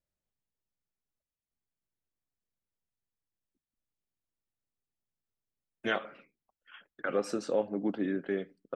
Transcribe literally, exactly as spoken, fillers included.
Ja, ja, das ist auch eine gute Idee.